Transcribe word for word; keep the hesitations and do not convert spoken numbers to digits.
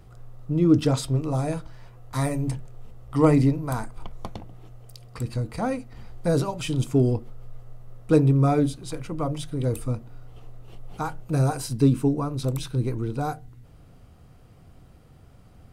new adjustment layer and gradient map. Click OK. There's options for blending modes, et cetera, but I'm just going to go for that. Now that's the default one, so I'm just going to get rid of that.